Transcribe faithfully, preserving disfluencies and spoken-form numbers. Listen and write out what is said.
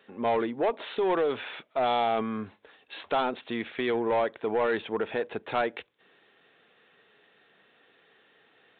Molly, what sort of um, stance do you feel like the Warriors would have had to take